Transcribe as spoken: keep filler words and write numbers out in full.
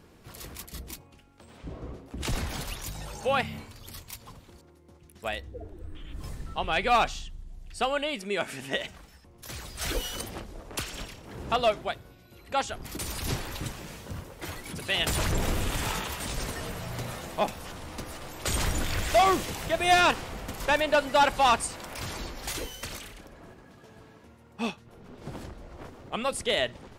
Boy! Wait. Oh my gosh! Someone needs me over there! Hello, wait. Gosh! It's a fan. Oh! No! Get me out! Batman doesn't die to farts! Oh. I'm not scared.